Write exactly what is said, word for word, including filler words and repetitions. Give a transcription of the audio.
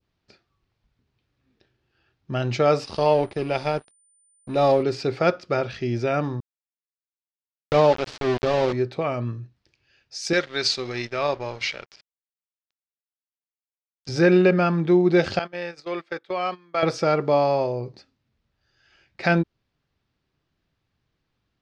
من چو از خاک لحد لاله صفت برخیزم، داغ سودای توام سر سویدا باشد. ظل ممدود خم زلف توام بر سر باد،